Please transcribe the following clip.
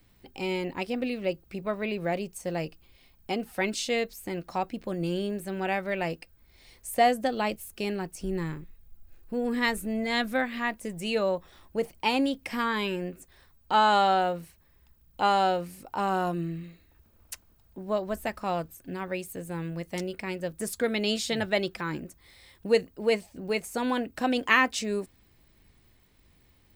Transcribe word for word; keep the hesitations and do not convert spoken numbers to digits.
And I can't believe, like, people are really ready to, like, end friendships and call people names and whatever. Like, says the light-skinned Latina who has never had to deal with any kind of, of, um, what what's that called? Not racism, with any kind of discrimination of any kind. With, with, with someone coming at you.